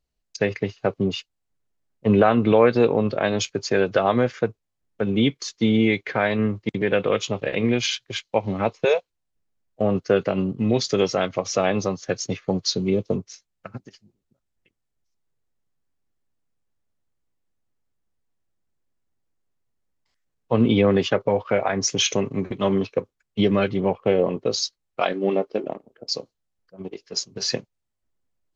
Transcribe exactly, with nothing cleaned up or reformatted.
Tatsächlich hat mich in Land, Leute und eine spezielle Dame ver verliebt, die kein, die weder Deutsch noch Englisch gesprochen hatte. Und äh, dann musste das einfach sein, sonst hätte es nicht funktioniert. Und da hatte ich, von ihr und ich habe auch äh, Einzelstunden genommen, ich glaube viermal die Woche und das drei Monate lang oder so, damit ich das ein bisschen